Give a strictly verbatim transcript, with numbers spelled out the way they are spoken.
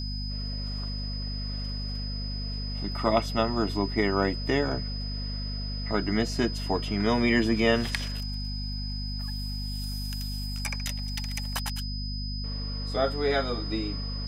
The cross member is located right there. Hard to miss it. It's fourteen millimeters again. So after we have the, the